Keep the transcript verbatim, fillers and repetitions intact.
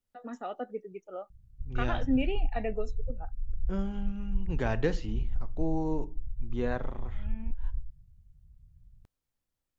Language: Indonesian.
masa otot gitu-gitu loh. Kakak ya. Sendiri ada goals gitu nggak? Hmm, nggak ada sih. Aku biar hmm.